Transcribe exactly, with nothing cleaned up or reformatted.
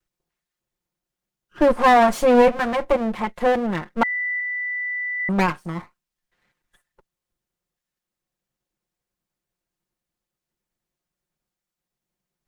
คือพอชีวิตมันไม่เป็นแพทเทิร์นอะมันลำบากนะ